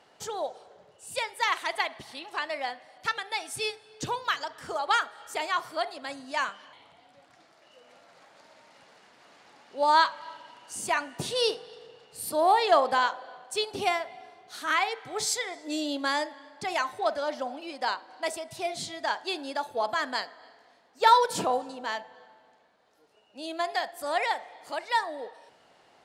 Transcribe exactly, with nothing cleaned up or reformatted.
数现在还在平凡的人，他们内心充满了渴望，想要和你们一样。我想替所有的今天还不是你们这样获得荣誉的那些天师的印尼的伙伴们，要求你们，你们的责任和任务